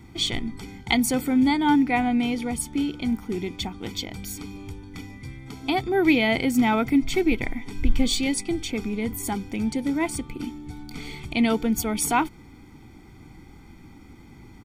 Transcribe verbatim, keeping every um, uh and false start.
And so from then on, Grandma May's recipe included chocolate chips. Aunt Maria is now a contributor because she has contributed something to the recipe. In open source software,